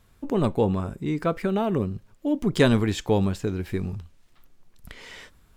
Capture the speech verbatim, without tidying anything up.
όποιον ακόμα ή κάποιον άλλον, όπου και αν βρισκόμαστε, αδελφοί μου.